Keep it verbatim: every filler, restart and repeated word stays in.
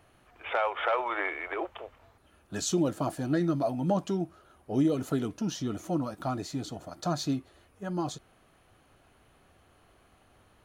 sau sau le upu le sunga le whawhiangainga ma unga motu o ia o le whailau tusi o le whono e kāne sia so whatasi ia maa